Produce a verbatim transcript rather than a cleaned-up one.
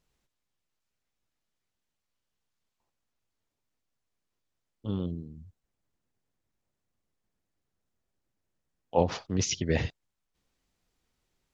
Hmm. Of mis gibi.